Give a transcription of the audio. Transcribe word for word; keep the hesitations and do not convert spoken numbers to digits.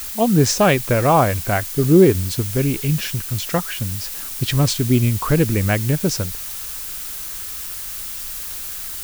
On this site there are, in fact, the ruins of very ancient constructions, which must have been incredibly magnificent.